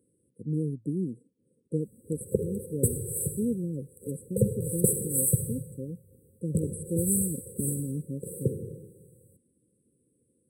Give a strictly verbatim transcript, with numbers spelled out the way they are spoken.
It may be that his pathway through life was contradictory to a creature that had stolen out from among his folk.